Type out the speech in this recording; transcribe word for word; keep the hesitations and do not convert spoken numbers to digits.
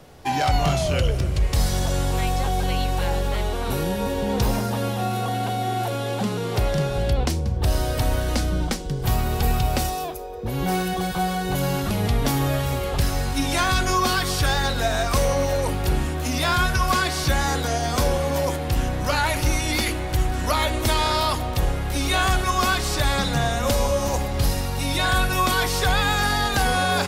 ìyanu á ṣẹlẹ̀.